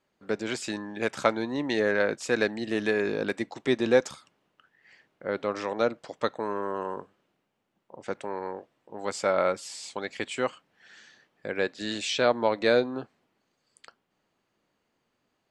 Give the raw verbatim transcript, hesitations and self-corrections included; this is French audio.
Bah déjà, c'est une lettre anonyme et elle a, tu sais, elle a mis les, les- elle a découpé des lettres euh, dans le journal pour pas qu'on, en fait, on, on voit sa, son écriture. Elle a dit, cher Morgan,